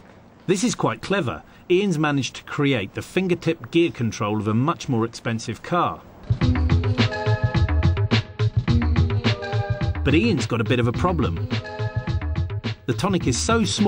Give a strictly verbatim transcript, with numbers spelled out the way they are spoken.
This is quite clever. Ian's managed to create the fingertip gear control of a much more expensive car. But Ian's got a bit of a problem. The Tonic is so small